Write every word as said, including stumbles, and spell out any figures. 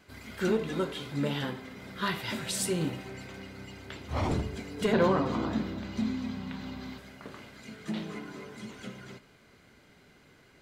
good-looking man I've ever seen. Dead or alive.